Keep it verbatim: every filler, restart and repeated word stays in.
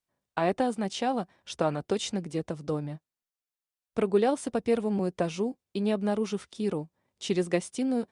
А это означало, что она точно где-то в доме. Прогулялся по первому этажу и, не обнаружив Киру, через гостиную